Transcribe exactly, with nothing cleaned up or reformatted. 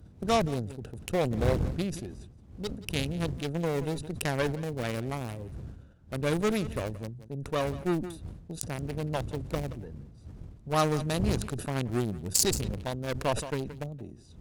The Guardians would have torn them all to pieces, but the king had given orders to carry them away alive, and over each of them, in twelve groups, was standing a knot of goblins, while as many as could find room were sitting upon their prostrate bodies.